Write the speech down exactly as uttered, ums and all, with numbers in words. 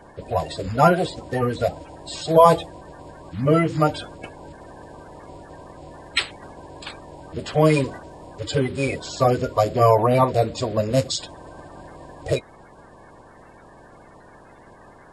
the place. And notice that there is a slight movement between the two gears so that they go around until the next